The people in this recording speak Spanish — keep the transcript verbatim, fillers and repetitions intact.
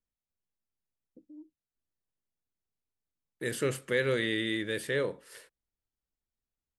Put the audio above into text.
Eso espero y deseo.